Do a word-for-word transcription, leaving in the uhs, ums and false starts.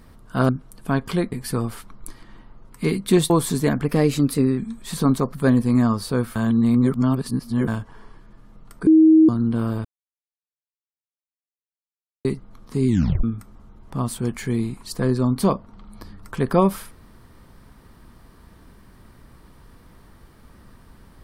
Um, if I click X off, it just forces the application to sit on top of anything else. So finding it and uh, it, the um, password tree stays on top. Click off.